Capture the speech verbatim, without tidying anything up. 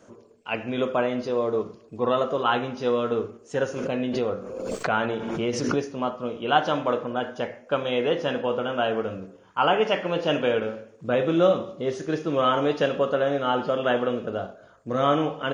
అగ్నిలో పడేయించేవాడు, గుర్రాలతో లాగించేవాడు, శిరస్సులు ఖండించేవాడు. కానీ యేసుక్రీస్తు మాత్రం ఇలా చంపడకుండా చెక్క మీదే చనిపోతాడని రాయబడి ఉంది. అలాగే చెక్క మీద చనిపోయాడు. బైబిల్లో యేసుక్రీస్తు మ్రాను మీద చనిపోతాడని నాలుగు చోట్ల రాయబడి ఉంది కదా. మ్రాను